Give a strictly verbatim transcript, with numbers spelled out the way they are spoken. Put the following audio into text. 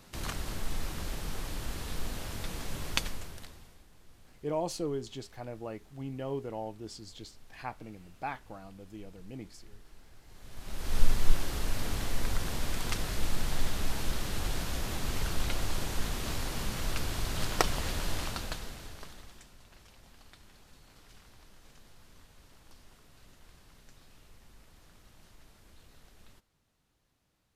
It also is just kind of like, we know that all of this is just happening in the background of the other miniseries.